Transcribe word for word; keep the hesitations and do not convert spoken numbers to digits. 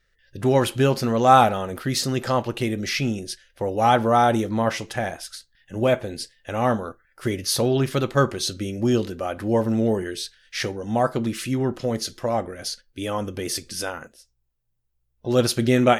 The dwarves built and relied on increasingly complicated machines for a wide variety of martial tasks, and weapons and armor created solely for the purpose of being wielded by dwarven warriors show remarkably fewer points of progress beyond the basic designs. Let us begin by